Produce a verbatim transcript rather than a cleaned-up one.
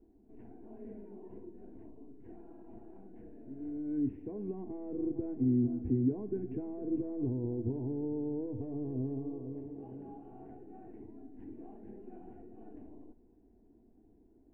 انشالله اربعین پیاده کربلا با